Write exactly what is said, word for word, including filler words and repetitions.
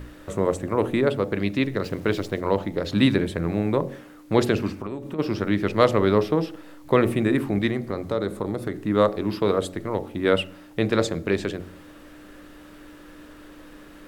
Las nuevas tecnologías va a permitir que las empresas tecnológicas líderes en el mundo muestren sus productos, sus servicios más novedosos, con el fin de difundir e implantar de forma efectiva el uso de las tecnologías entre las empresas.